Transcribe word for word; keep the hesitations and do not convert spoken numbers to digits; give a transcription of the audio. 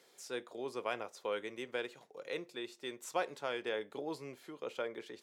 große Weihnachtsfolge, in dem werde ich auch endlich den zweiten Teil der großen Führerscheingeschichte